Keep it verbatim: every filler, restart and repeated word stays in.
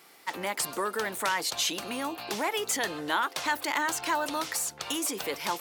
Next burger and fries cheat meal? Ready to not have to ask how it looks? EasyFit Health